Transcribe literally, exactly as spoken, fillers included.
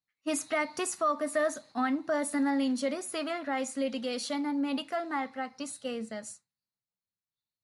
His practice focuses on personal injury, civil rights litigation, and medical malpractice cases.